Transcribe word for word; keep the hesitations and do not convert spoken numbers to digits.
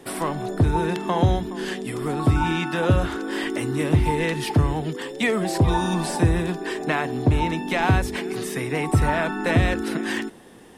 From a good home, you're a leader, and your head is strong. You're exclusive, not many guys can say they tap that.